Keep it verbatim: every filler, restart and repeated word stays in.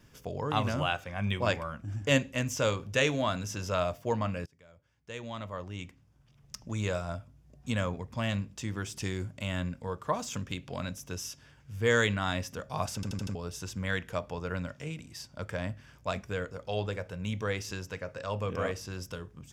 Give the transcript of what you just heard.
four. You I was know? laughing. I knew like, we weren't. And and so day one, this is uh, four Mondays ago, day one of our league, we, uh, you know, we're playing two versus two, and we're across from people, and it's this very nice, they're awesome people. It's this married couple that are in their eighties, okay? Like, they're they're old, they got the knee braces, they got the elbow yeah. braces, they're